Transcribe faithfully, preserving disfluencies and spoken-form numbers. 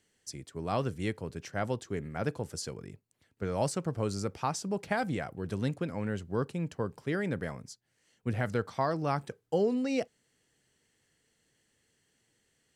to allow the vehicle to travel to a medical facility, but it also proposes a possible caveat where delinquent owners working toward clearing their balance would have their car locked only